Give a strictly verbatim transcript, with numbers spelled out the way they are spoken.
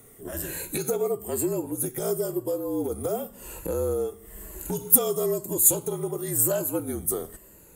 यताबाट फैसला हुनु चाहिँ कहाँ जानु पर्यो भन्दा उच्च अदालतको सत्र नम्बर इजलास भन्ने हुन्छ